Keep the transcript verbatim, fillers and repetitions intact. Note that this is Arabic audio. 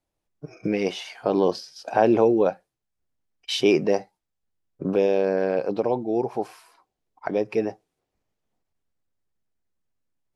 ماشي خلاص. هل هو الشيء ده بإدراج ورفوف، حاجات كده؟